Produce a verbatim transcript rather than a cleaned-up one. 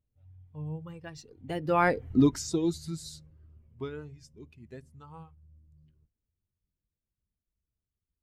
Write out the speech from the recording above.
Oh my gosh, that door looks so sus. But he's okay. That's not.